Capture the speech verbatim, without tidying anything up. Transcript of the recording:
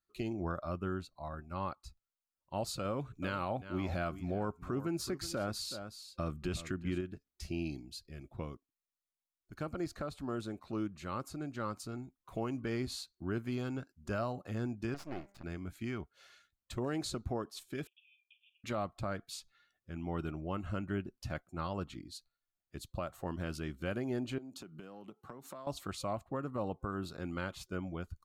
working where others are not. Also, now, now we have we more have proven, more success, success of distributed of dis- teams, end quote. The company's customers include Johnson and Johnson, Coinbase, Rivian, Dell, and Disney, to name a few. Turing supports fifty job types and more than one hundred technologies. Its platform has a vetting engine to build profiles for software developers and match them with